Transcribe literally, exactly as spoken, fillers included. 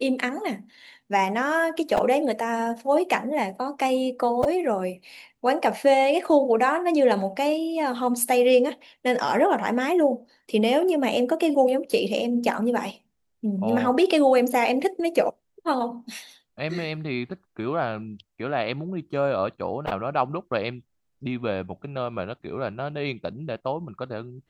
im ắng nè, và nó cái chỗ đấy người ta phối cảnh là có cây cối rồi quán cà phê, cái khu của đó nó như là một cái ờ, homestay riêng á, nên ở rất là thoải mái luôn. Thì nếu như mà em có cái gu giống chị thì em chọn như vậy. Ừ, nhưng mà Ồ, không biết cái gu em sao, em thích mấy chỗ hơn không? em em thì thích kiểu là kiểu là em muốn đi chơi ở chỗ nào đó đông đúc, rồi em đi về một cái nơi mà nó kiểu là nó, nó yên tĩnh, để tối mình có thể